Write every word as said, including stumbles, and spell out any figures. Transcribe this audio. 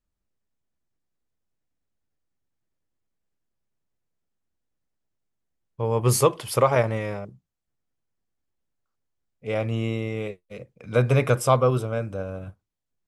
هو بالظبط بصراحة يعني. يعني لا، الدنيا كانت صعبة أوي زمان ده.